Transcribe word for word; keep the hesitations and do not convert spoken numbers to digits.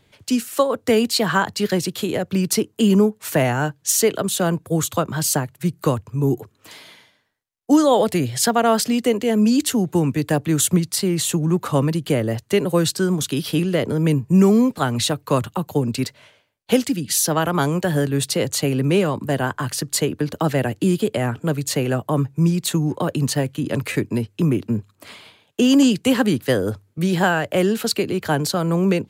De få dates, jeg har, de risikerer at blive til endnu færre, selvom Søren Brostrøm har sagt, vi godt må. Udover det, så var der også lige den der MeToo-bombe, der blev smidt til Zulu Comedy Gala. Den rystede måske ikke hele landet, men nogle brancher godt og grundigt. Heldigvis så var der mange, der havde lyst til at tale med om, hvad der er acceptabelt og hvad der ikke er, når vi taler om MeToo og interageren kønnene imellem. Enige, det har vi ikke været. Vi har alle forskellige grænser, og nogle mænd